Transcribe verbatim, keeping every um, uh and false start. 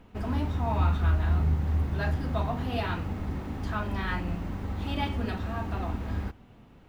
ก็ไม่พอค่ะแล้วแล้วคือปอก็พยายามทำงานให้ได้คุณภาพตลอดนะ